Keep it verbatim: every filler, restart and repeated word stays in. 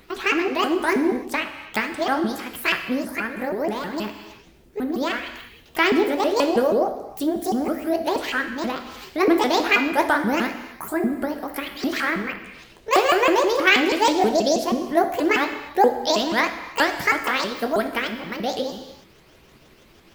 ถ้ามันเริ่มต้นจากการที่เรามีทักษะมีความรู้แล้วเนี่ยมันยากการที่จะได้เรียนรู้จริงๆก็คือได้ทำนี่แหละแล้วมันจะได้ทำก็ต่อเมื่อคนเปิดโอกาสให้ทำแล้วมันไม่มีทางที่จะอยู่ดีๆฉันลุกขึ้นมาลุกเองแล้วก็เข้าใจกระบวนการของมันได้เอง